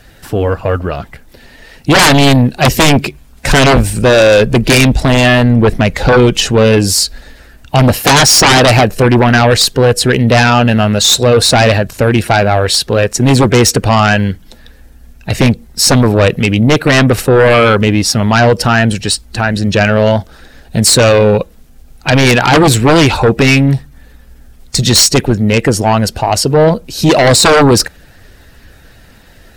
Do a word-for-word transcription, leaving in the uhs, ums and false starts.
for Hard Rock? Yeah, I mean, I think kind of the the game plan with my coach was, on the fast side, I had thirty-one hour splits written down, and on the slow side, I had thirty-five hour splits. And these were based upon, I think, some of what maybe Nick ran before, or maybe some of my old times, or just times in general. And so, I mean, I was really hoping to just stick with Nick as long as possible. He also was